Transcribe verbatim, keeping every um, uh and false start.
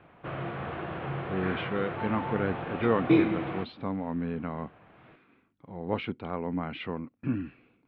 És én akkor egy, egy olyan képet hoztam, amin a, a vasútállomáson